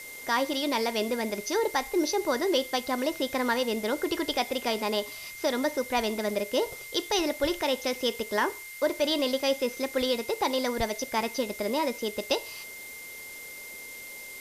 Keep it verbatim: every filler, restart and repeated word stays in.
காய்கறியும் நல்லா வெந்து வந்துருச்சு. ஒரு பத்து நிமிஷம் போதும், வெயிட் வைக்காமலே சீக்கிரமாகவே வெந்துடும். குட்டி குட்டி கத்திரிக்காய் தானே, ஸோ ரொம்ப சூப்பராக வெந்து வந்திருக்கு. இப்போ இதில் புளி கரைச்சல் சேர்த்துக்கலாம். ஒரு பெரிய நெல்லிக்காய் சைஸில் புளி எடுத்து தண்ணியில் ஊற வச்சு கரைச்சி எடுத்துருந்தேன், அதை சேர்த்துட்டு